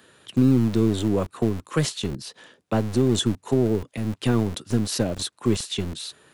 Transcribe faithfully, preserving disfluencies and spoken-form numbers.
mean those who are called Christians, but those who call and count themselves Christians.